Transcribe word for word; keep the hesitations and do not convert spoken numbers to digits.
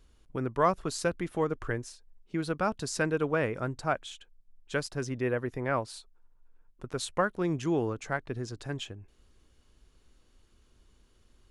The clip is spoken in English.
When the broth was set before the prince, he was about to send it away untouched, just as he did everything else, but the sparkling jewel attracted his attention.